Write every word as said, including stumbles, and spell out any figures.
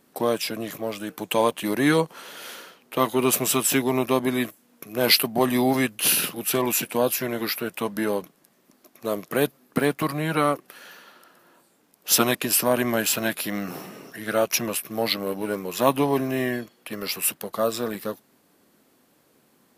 koja će od njih možda i putovati u Rio, tako da smo sad sigurno dobili nešto bolji uvid u celu situaciju nego što je to bio nam pre, pre turnira. Sa nekim stvarima i sa nekim igračima možemo da budemo zadovoljni time što su pokazali kako